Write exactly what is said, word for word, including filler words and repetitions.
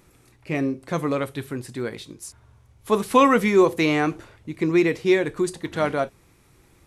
can cover a lot of different situations. For the full review of the amp, you can read it here at acoustic guitar dot com.